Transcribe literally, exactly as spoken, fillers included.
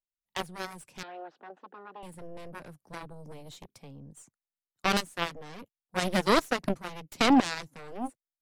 as well as carrying responsibility as a member of global leadership teams. On a side note, Ray has also completed ten marathons